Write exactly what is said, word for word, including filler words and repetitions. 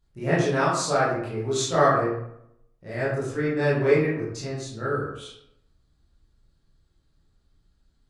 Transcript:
The engine outside the cave was started, and the three men waited with tense nerves.